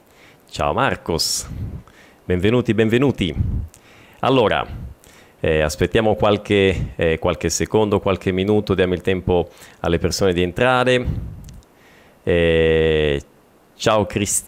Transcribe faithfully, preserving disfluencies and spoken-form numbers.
Ciao Marcos, benvenuti, benvenuti. Allora, eh, aspettiamo qualche, eh, qualche secondo, qualche minuto, diamo il tempo alle persone di entrare. Eh, ciao Cristina.